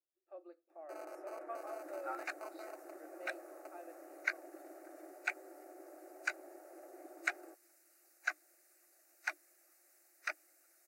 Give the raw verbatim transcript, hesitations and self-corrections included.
public parks. Some of them remain privately owned.